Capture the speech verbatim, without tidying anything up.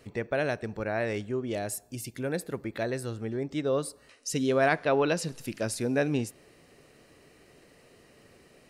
El comité para la temporada de lluvias y ciclones tropicales dos mil veintidós se llevará a cabo la certificación de administración